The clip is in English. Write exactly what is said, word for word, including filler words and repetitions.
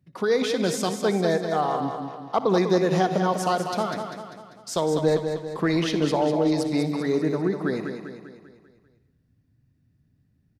Creation is something that um, I believe that it happened outside of time. So that creation is always being created and recreated.